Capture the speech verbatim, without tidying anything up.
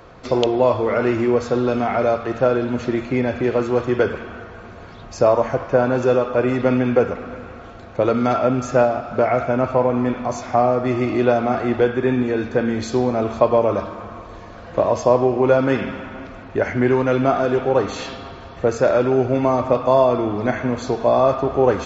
صلى الله عليه وسلم على قتال المشركين في غزوة بدر، سار حتى نزل قريبا من بدر، فلما أمسى بعث نفرا من أصحابه إلى ماء بدر يلتمسون الخبر له، فأصابوا غلامين يحملون الماء لقريش، فسألوهما فقالوا: نحن سقاة قريش.